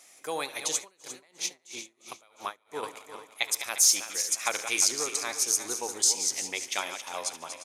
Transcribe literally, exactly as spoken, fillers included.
Going, I just wanted to mention to you about my book, Expat Secrets, How to Pay Zero Taxes, Live Overseas, and Make Giant Piles of Money.